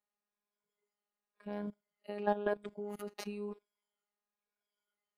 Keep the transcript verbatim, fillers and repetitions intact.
כן, אלא לתגובתיות.